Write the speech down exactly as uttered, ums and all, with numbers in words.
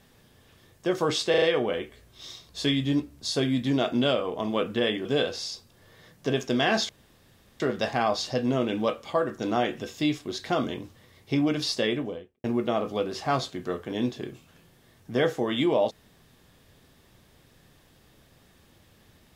Therefore stay awake, so you do, so you do not know on what day you're this, that if the master of the house had known in what part of the night the thief was coming, he would have stayed awake and would not have let his house be broken into. Therefore you also